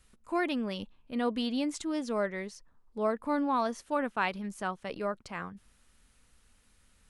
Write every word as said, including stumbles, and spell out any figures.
Accordingly, in obedience to his orders, Lord Cornwallis fortified himself at Yorktown.